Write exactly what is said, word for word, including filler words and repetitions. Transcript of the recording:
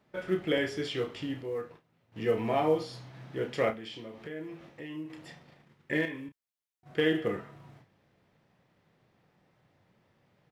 That replaces your keyboard, your mouse, your traditional pen, ink, and paper.